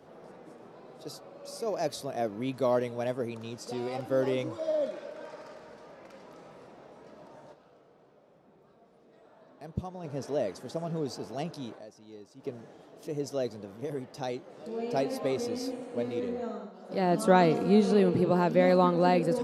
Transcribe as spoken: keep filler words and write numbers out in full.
Just so excellent at re-guarding whenever he needs to, inverting. And pummeling his legs. For someone who is as lanky as he is, he can fit his legs into very tight, tight spaces when needed. Yeah, that's right. Usually when people have very long legs, it's